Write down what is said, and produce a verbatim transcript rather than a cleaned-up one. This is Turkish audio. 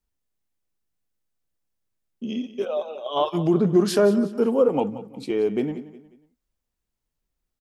Ya, abi burada görüş ayrılıkları var ama şey, benim